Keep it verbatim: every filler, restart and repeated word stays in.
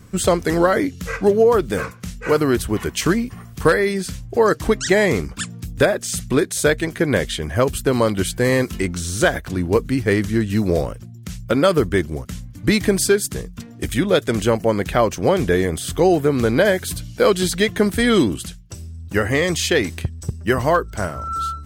do something right, reward them, whether it's with a treat, praise, or a quick game. That split-second connection helps them understand exactly what behavior you want. Another big one, be consistent. If you let them jump on the couch one day and scold them the next, they'll just get confused. Your hands shake, your heart pounds,